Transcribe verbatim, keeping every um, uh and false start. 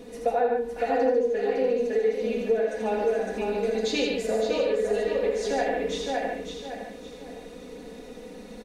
But I, but I don't believe that if you worked hard for something you could achieve, so I thought it was a little bit strange. strange.